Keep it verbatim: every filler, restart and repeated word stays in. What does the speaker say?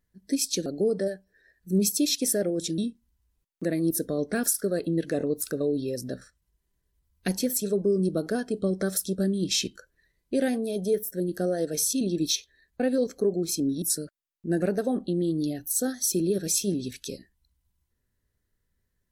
тысячного года в местечке Сорочинки, границы Полтавского и Миргородского уездов. Отец его был небогатый полтавский помещик, и раннее детство Николай Васильевич провел в кругу семьицы на городовом имении отца селе Васильевке.